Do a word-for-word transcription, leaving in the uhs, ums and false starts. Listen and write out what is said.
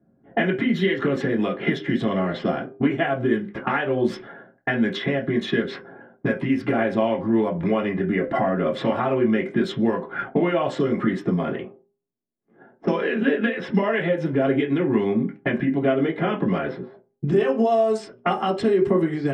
And the P G A is going to say, look, history's on our side. We have the titles and the championships that these guys all grew up wanting to be a part of. So how do we make this work? Well, we also increase the money. So the smarter heads have got to get in the room, and people got to make compromises. There was, I'll tell you a perfect example.